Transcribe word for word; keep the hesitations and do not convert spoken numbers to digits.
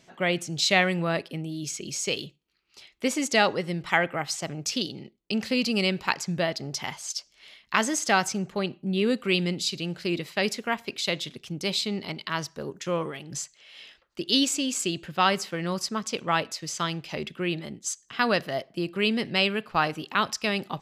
upgrades and sharing work in the E C C. This is dealt with in paragraph seventeen, including an impact and burden test. As a starting point, new agreements should include a photographic schedule of condition and as-built drawings. The E C C provides for an automatic right to assign code agreements. However, the agreement may require the outgoing operator